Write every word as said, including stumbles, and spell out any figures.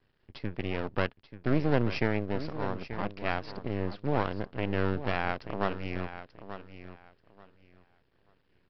YouTube video, but the reason that I'm sharing this on the podcast is, one, I know that a lot of you